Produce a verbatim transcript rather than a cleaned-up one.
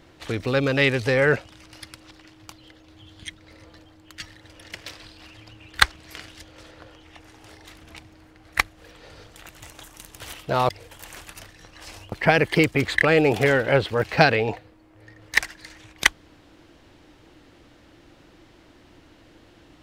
We've eliminated there. Now, I'll try to keep explaining here as we're cutting.